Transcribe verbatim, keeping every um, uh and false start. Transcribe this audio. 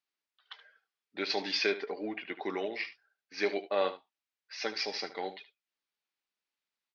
deux cent dix-sept route de Collonges, zéro un, cinq cent cinquante